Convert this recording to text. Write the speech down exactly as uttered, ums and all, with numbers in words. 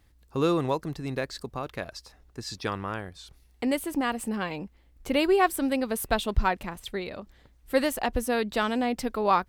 Hello and welcome to the Indexical Podcast. This is John Myers. And this is Madison Hying. Today we have something of a special podcast for you. For this episode, John and I took a walk